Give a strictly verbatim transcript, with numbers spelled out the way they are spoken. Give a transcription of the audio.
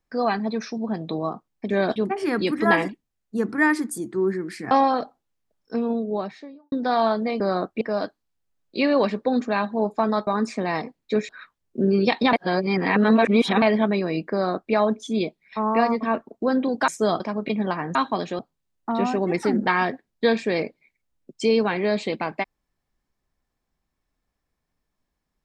割完它就舒服很多，它就就但是也不知道是也不知道是几度，是不是？呃，嗯，我是用的那个那个，因为我是蹦出来后放到装起来，就是你亚亚的那个 M M 你选的上面有一个标记，哦、标记它温度告色，它会变成蓝。刚好的时候，哦、就是我每次拿热水接一碗热水，把带。